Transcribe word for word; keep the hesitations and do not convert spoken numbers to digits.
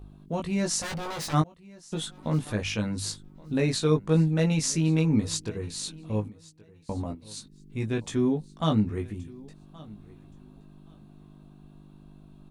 What he has said in his humble confessions lays open many seeming mysteries of romance, hitherto unrevealed.